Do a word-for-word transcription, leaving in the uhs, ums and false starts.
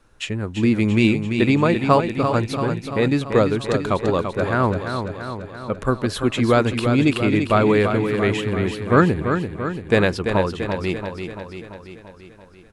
leaving me that he might help the huntsman and his brothers to couple up the hounds, a purpose which he rather communicated by way of information to Vernon than as apology to me.